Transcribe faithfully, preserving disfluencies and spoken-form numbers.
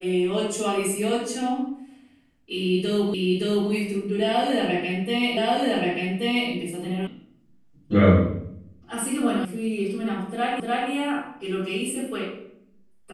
de ocho a dieciocho y todo, y todo muy estructurado y de repente, y de repente empezó a tener... Claro. Así que bueno, fui, estuve en Australia, Australia, que lo que hice fue